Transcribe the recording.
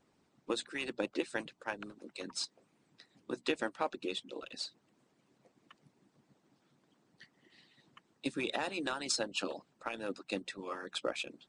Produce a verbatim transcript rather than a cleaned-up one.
was created by different prime movements with different propagation delays. If we add a non-essential prime implicant to our expression,